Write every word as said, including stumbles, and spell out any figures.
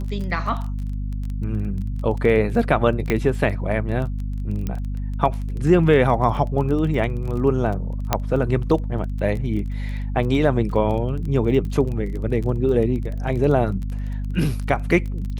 tin đó. Ừ, ok, rất cảm ơn những cái chia sẻ của em nhé. Ừ, học riêng về học, học học ngôn ngữ thì anh luôn là học rất là nghiêm túc em ạ. Đấy thì anh nghĩ là mình có nhiều cái điểm chung về cái vấn đề ngôn ngữ đấy, thì anh rất là cảm kích